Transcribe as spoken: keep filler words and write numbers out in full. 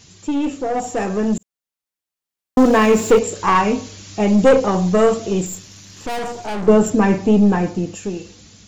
T four seven two nine six I and date of birth is first August nineteen ninety-three.